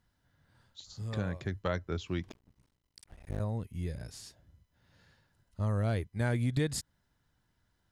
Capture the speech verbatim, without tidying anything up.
Just kind of kick back this week. Hell yes. All right. Now, you did